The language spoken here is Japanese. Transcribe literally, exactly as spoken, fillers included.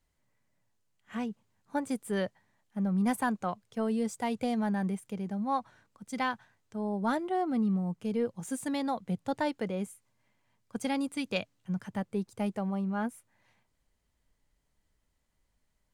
はい、本日あの皆さんと共有したいテーマなんですけれども、こちらとワンルームにも置けるおすすめのベッドタイプです。こちらについてあの語っていきたいと思います。